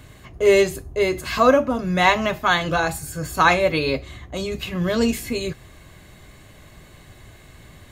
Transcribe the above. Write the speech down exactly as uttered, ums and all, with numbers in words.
is it's held up a magnifying glass of society, and you can really see